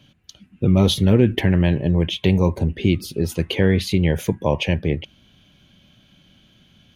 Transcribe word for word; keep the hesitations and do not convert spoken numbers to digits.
The most noted tournament in which Dingle competes is the Kerry Senior Football Championship.